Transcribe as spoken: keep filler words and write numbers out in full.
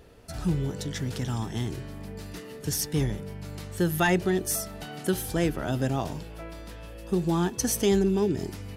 who want to drink it all in. The spirit, the vibrance, the flavor of it all. Who want to stay in the moment